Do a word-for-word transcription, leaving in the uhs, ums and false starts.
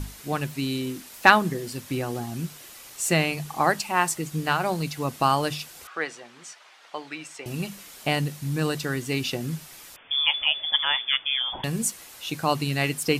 one of the founders of B L M, saying our task is not only to abolish prisons, policing, and militarization. She called the United States